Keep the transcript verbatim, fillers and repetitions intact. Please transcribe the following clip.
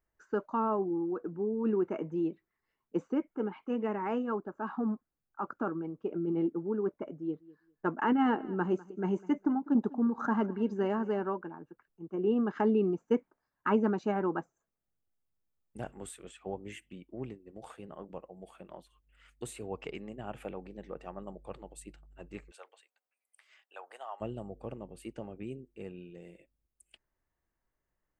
ثقة وقبول وتقدير. الست محتاجة رعاية وتفهم أكتر من ك... من القبول والتقدير. طب أنا ما هي ما هي الست ممكن تكون مخها كبير زيها زي الراجل. على فكرة أنت ليه مخلي إن الست عايزة مشاعره بس؟ لا بصي بصي هو مش بيقول ان مخ هنا اكبر او مخ هنا اصغر. بصي هو كاننا عارفه لو جينا دلوقتي عملنا مقارنه بسيطه، أنا هديلك مثال بسيط. لو جينا عملنا مقارنه بسيطه ما بين ال-